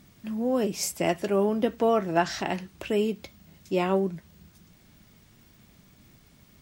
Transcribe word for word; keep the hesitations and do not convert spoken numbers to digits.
Nhw eistedd rownd y bwrdd a chael pryd iawn.